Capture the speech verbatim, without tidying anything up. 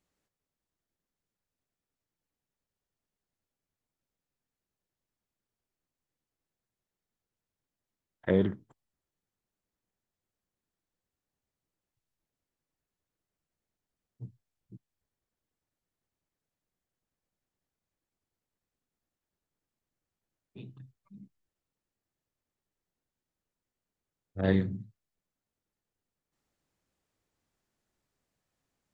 حلو. ايوه.